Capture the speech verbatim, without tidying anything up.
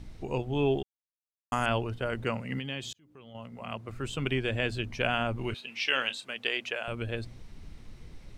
a little while without going. I mean, that's super long while, but for somebody that has a job with insurance, my day job has